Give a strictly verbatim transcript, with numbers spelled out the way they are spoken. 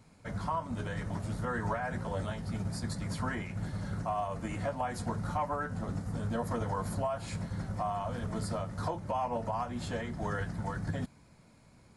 Common today, which was very radical in nineteen sixty-three. Uh, the headlights were covered, therefore they were flush. Uh, it was a Coke bottle body shape where it, where it pinched.